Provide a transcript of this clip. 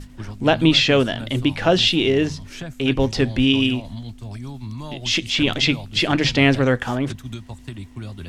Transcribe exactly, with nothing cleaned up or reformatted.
let me show them. And because she is able to be, she she she, she understands where they're coming from.